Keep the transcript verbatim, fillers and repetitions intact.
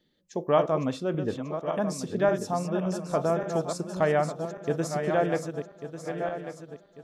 çok rahat anlaşılabilir. Yani spiral sandığınız kadar çok sık kayan ya da spiralle